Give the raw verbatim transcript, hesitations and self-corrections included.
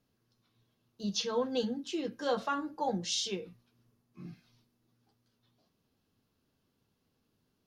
以求凝聚各方共识